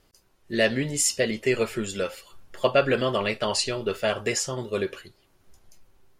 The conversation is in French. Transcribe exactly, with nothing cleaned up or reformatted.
La municipalité refuse l'offre, probablement dans l'intention de faire descendre le prix.